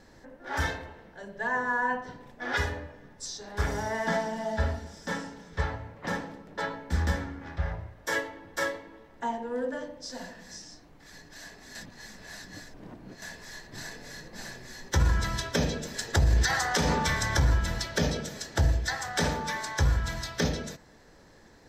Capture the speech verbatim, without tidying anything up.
that chest. Ever that chest.